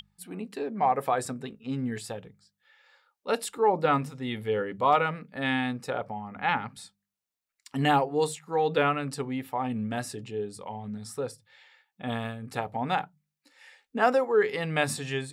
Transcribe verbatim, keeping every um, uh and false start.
So we need to modify something in your settings. Let's scroll down to the very bottom and tap on apps. And now we'll scroll down until we find messages on this list and tap on that. Now that we're in messages,